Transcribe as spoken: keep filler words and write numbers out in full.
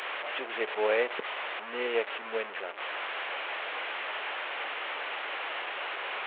Poète, né à Kimwenza.